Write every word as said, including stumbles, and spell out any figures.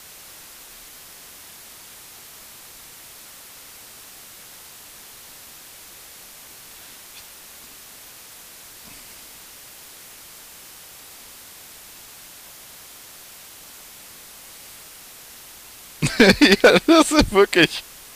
Ja, das ist wirklich...